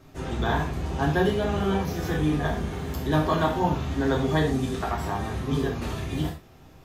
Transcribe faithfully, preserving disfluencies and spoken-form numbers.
Diba? Ang dali lang naman sasabihin na ilang taon ako na nabuhay na hindi kita kasama. Hindi, hindi